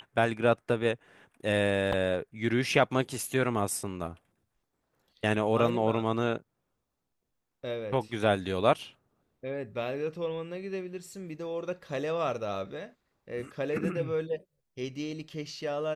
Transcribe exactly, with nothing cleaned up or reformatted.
Belgrad'da bir eee, yürüyüş yapmak istiyorum aslında. Yani oranın Abi ben ormanı çok evet. güzel diyorlar. Evet, Belgrad Ormanı'na gidebilirsin. Bir de orada kale vardı abi. Ee, kalede de böyle hediyelik eşyalar